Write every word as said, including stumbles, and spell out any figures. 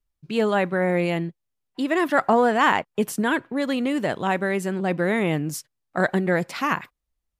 be a librarian. Even after all of that, it's not really new that libraries and librarians are under attack.